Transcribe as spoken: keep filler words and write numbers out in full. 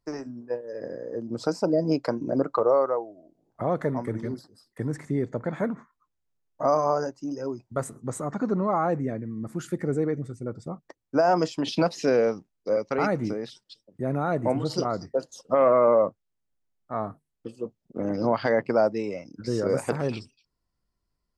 ال- المسلسل يعني كان أمير كرارة اه كان وعمرو كان كان يوسف. كان ناس كتير، طب كان حلو. اه لا تقيل قوي. بس بس اعتقد ان هو عادي يعني، ما فيهوش فكره زي بقيه مسلسلاته، صح؟ لا مش مش نفس طريقة عادي ايش. يعني، عادي هو مسلسل مسلسل عادي. بس اه آه، آه، اه بالظبط يعني هو حاجة كده عادية يعني عاديه، بس بس حلو. حلو.